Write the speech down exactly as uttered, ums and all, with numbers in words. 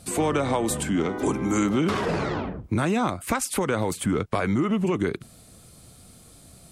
vor der Haustür. Und Möbel? Naja, fast vor der Haustür, bei Möbelbrücke.